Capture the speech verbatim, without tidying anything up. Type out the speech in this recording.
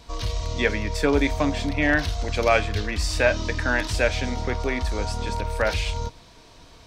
You have a utility function here, which allows you to reset the current session quickly to a, just a fresh